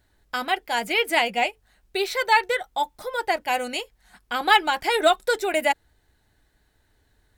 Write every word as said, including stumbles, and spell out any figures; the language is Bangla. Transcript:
আমার কাজের জায়গায় পেশাদারদের অক্ষমতার কারণে আমার মাথায় রক্ত চড়ে যাচ্ছে।